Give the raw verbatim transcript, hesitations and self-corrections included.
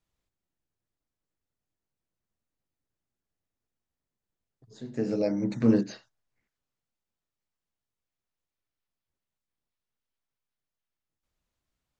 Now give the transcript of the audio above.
Com certeza, ela é muito bonita.